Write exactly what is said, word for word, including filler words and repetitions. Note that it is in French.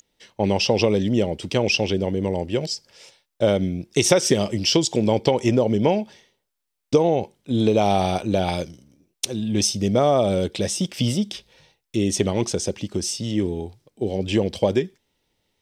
En en changeant la lumière, en tout cas, on change énormément l'ambiance. Euh, et ça, c'est un, une chose qu'on entend énormément dans la, la, le cinéma euh, classique, physique. Et c'est marrant que ça s'applique aussi au, au rendu en trois D.